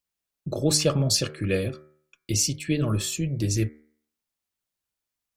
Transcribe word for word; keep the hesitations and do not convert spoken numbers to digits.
Grossièrement circulaire, est située dans le sud des Épaules.